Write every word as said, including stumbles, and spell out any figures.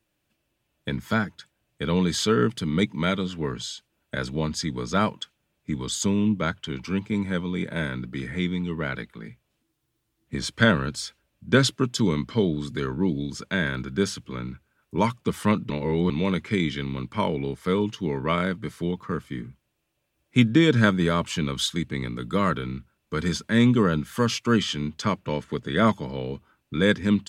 In fact, it only served to make matters worse, as once he was out, he was soon back to drinking heavily and behaving erratically. His parents, desperate to impose their rules and discipline, locked the front door on one occasion when Paulo failed to arrive before curfew. He did have the option of sleeping in the garden, but his anger and frustration, topped off with the alcohol, led him